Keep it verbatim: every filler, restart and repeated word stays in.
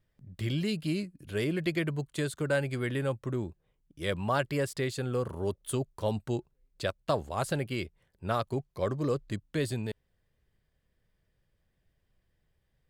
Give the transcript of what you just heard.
ఢిల్లీకి రైలు ticket book చేసుకోడానికి వెళ్ళినప్పుడు ఎంఆర్టీఎస్ స్టేషన్లో రొచ్చు, కంపు, చెత్త వాసనకి నాకు కడుపులో తిప్పేసింది.